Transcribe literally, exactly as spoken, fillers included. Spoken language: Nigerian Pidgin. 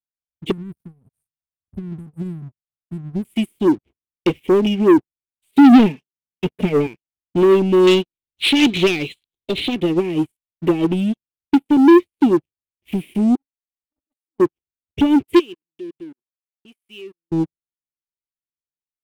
Jonathan from Brazil, egusi soup, ẹ̀fọ́ rírò, suya, àkàrà, moinmoin, fried rice, ofada rice, garri, pepper soup, fufu, plantain, dodo, isi ewu.